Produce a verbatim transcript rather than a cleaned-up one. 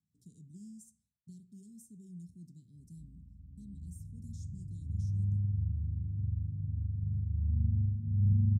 که ابلیس در قیاس بین خود و آدم هم از خودش بیگانه شد